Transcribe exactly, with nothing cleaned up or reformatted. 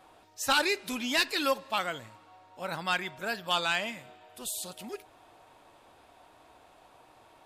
सारी दुनिया के लोग पागल हैं और हमारी ब्रज बालाएं तो सचमुच